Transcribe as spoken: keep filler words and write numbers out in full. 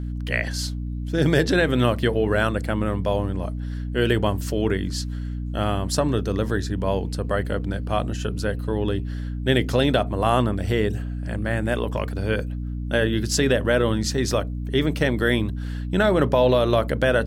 gas. So imagine having like your all-rounder coming in and bowling like early one forties. Um, some of the deliveries he bowled to break open that partnership, Zach Crawley. Then he cleaned up Milan in the head, and man, that looked like it hurt. Uh, you could see that rattle, and he's, he's like, even Cam Green, you know when a bowler, like a batter